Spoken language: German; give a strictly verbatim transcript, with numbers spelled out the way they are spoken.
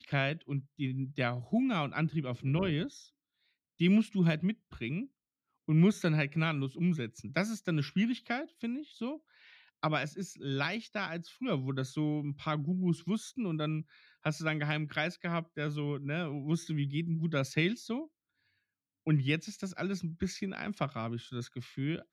und den, der Hunger und Antrieb auf Neues, den musst du halt mitbringen und musst dann halt gnadenlos umsetzen. Das ist dann eine Schwierigkeit, finde ich so. Aber es ist leichter als früher, wo das so ein paar Gurus wussten und dann hast du dann einen geheimen Kreis gehabt, der so, ne, wusste, wie geht ein guter Sales so. Und jetzt ist das alles ein bisschen einfacher, habe ich so das Gefühl.